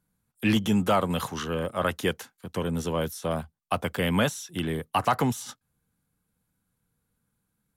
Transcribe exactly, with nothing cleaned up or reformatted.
легендарных уже ракет, которые называются АТАКМС или АТАКМС.